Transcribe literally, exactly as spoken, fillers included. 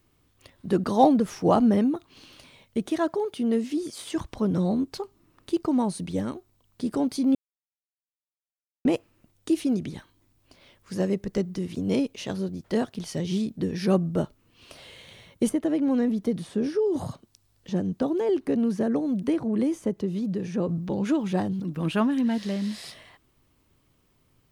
de grande foi même, et qui raconte une vie surprenante, qui commence bien, qui continue, mais qui finit bien. Vous avez peut-être deviné, chers auditeurs, qu'il s'agit de Job. Et c'est avec mon invité de ce jour, Jeanne Tornel, que nous allons dérouler cette vie de Job. Bonjour Jeanne. Bonjour Marie-Madeleine.